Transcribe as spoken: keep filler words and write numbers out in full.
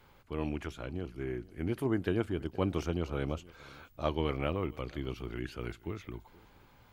Fueron muchos años. De, en estos veinte años, fíjate cuántos años además ha gobernado el Partido Socialista después, loco.